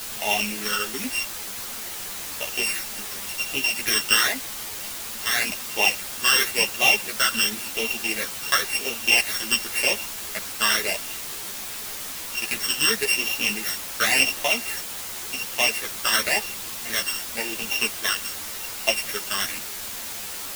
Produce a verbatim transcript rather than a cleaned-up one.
on your leaf. He's a good guy. And, well, might as well plug, but that means supposed to be the price of the extra leaf itself at five dollars. You can see here, this is in this brand punch. This punch at five dollars, and that's what we can keep that extra time.